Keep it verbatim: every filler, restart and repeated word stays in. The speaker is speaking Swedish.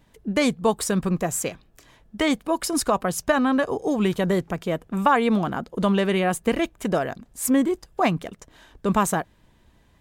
Dateboxen punkt se. Dateboxen skapar spännande och olika dejtpaket varje månad och de levereras direkt till dörren. Smidigt och enkelt. De passar